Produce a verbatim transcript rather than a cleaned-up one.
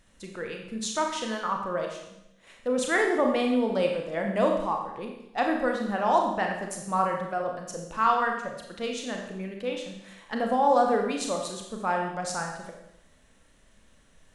degree in construction and operation. There was very little manual labor there, no poverty. Every person had all the benefits of modern developments in power, transportation, and communication, and of all other resources provided by scientific